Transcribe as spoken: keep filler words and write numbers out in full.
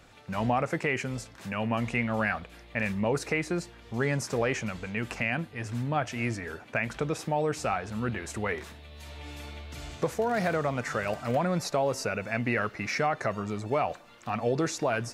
No modifications, no monkeying around, and in most cases, reinstallation of the new can is much easier thanks to the smaller size and reduced weight. Before I head out on the trail, I want to install a set of M B R P shock covers as well. On older sleds,